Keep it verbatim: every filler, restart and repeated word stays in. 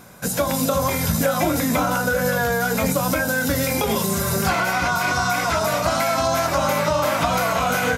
Escondo y aún mi madre, ay, no sabe de mí.